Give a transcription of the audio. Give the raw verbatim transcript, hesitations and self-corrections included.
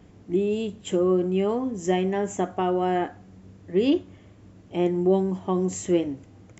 Lee Choo Neo Zainal Sapari and Wong Hong Suen